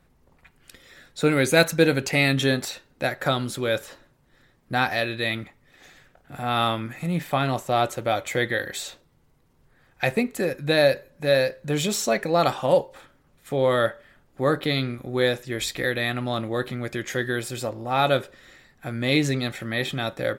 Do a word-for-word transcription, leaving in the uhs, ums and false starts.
So anyways, that's a bit of a tangent that comes with not editing. Um, any final thoughts about triggers? I think that, that, that there's just like a lot of hope for working with your scared animal and working with your triggers. There's a lot of amazing information out there.